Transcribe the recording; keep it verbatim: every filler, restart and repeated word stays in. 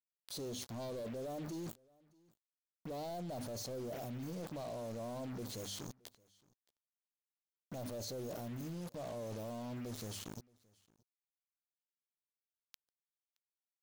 چشمها را ببندید و نفسهای عمیق و آرام بکشید. نفسهای عمیق و آرام بکشید.